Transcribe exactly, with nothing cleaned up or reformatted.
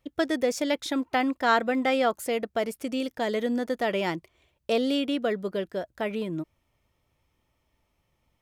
നാൽപ്പത് ദശലക്ഷം ton carbon dye oxide പരിസ്ഥിതിയിൽ കലരുന്നത് തടയാൻ എൽഇഡി ബൾബുകൾക്ക് കഴിയുന്നു.